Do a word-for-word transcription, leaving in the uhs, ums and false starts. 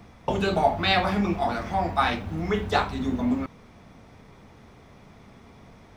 กูจะบอกแม่ว่าให้มึงออกจากห้องไปกูไม่อยากจะอยู่กับมึง